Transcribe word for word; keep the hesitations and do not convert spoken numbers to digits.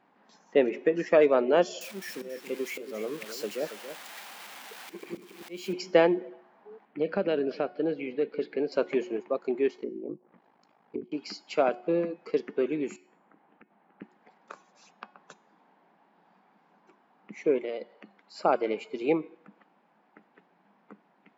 Demiş peluş hayvanlar. Şuraya peluş yazalım kısaca. beş x'ten ne kadarını sattınız? yüzde kırkını satıyorsunuz. Bakın göstereyim. X çarpı kırk bölü yüz. Şöyle sadeleştireyim.